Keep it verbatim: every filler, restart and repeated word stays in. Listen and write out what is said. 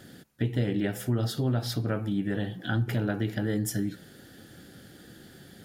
Petelia fu la sola a sopravvivere anche alla decadenza di